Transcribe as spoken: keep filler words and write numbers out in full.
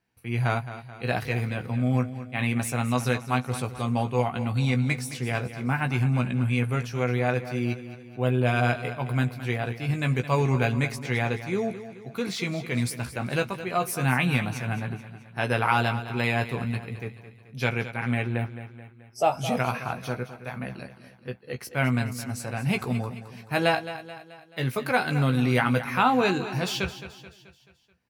فيها إلى آخره من الأمور. يعني مثلا نظرة مايكروسوفت للموضوع أنه هي mixed reality، ما عاد يهمهم أنه هي virtual reality ولا augmented reality، هن بيطوروا للmixed reality وكل شيء ممكن يستخدم إلى تطبيقات صناعية. مثلا هذا العالم كلياته أنك أنت تجرب تعمل صح جراحة، تجرب تعمل experiments مثلا، هيك أمور. هلا الفكرة أنه اللي عم تحاول هالشركة